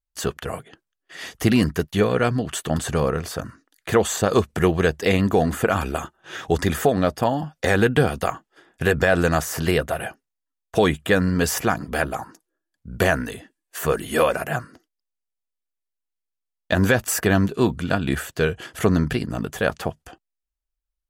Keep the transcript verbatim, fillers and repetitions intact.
uppdrag. Tillintetgöra motståndsrörelsen, krossa upproret en gång för alla och tillfångata eller döda rebellernas ledare, pojken med slangbällan, Benny förgöraren. En vettskrämd uggla lyfter från en brinnande trädtopp.